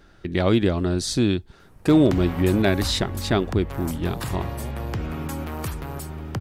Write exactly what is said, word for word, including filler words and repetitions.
聊一聊呢，是跟我们原来的想象会不一样哈。